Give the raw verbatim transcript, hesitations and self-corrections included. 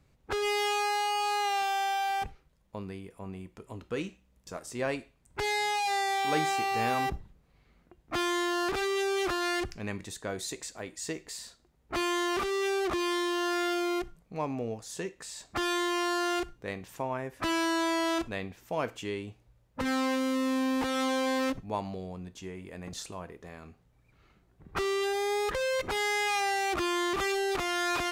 on the on the on the B. So that's the eight. Lace it down, and then we just go six, eight, six. One more six, then five, then five G. One more on the G, and then slide it down.